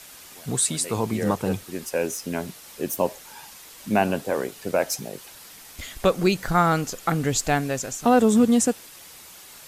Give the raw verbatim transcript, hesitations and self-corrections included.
Musí z toho být zmatený. Ale rozhodně se